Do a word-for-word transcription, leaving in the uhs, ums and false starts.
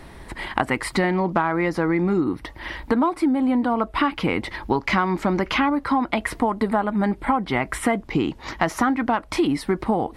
As external barriers are removed, the multi-million dollar package will come from the CARICOM Export Development Project, C E D P, as Sandra Baptiste reports.